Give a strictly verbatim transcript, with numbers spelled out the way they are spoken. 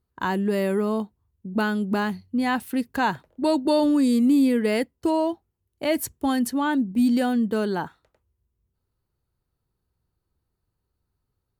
àlò ẹ̀rọ gbangba ní áfíríkà. gbogbo ohun ìní rẹ̀ tó eight point one billion dollars.